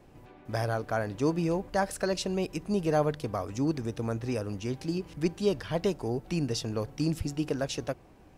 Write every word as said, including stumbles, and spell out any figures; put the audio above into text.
बहरहाल कारण जो भी हो, टैक्स कलेक्शन में इतनी गिरावट के बावजूद वित्त मंत्री अरुण जेटली वित्तीय घाटे को तीन दशमलव तीन फीसदी के लक्ष्य तक